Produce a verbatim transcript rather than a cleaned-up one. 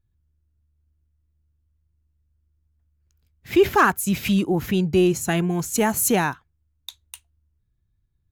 FIFA ti fi òfin de Simon Sciascia